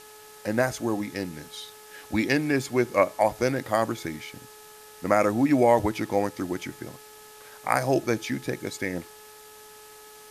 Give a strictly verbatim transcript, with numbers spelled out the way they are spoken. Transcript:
And that's where we end this. We end this with an authentic conversation. No matter who you are, what you're going through, what you're feeling. I hope that you take a stand